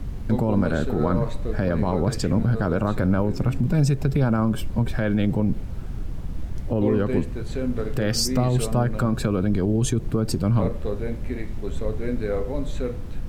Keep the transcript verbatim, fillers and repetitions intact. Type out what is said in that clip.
kolme D-kuvan heidän vauvasta silloin, kun he kävi Rakenne-Ultrassa, mutta en sitten tiedä, onko heillä niin kuin ollut joku testaus tai onko se ollut jotenkin uusi juttu, että sit on haluttu.